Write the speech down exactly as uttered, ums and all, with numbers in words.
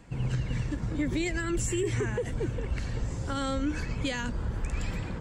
Your Vietnam Sea hat. um, yeah.